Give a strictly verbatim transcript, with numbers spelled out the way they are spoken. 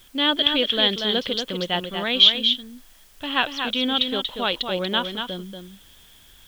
Now that we have learned to look at them with admiration, perhaps we do not feel quite awe enough of them.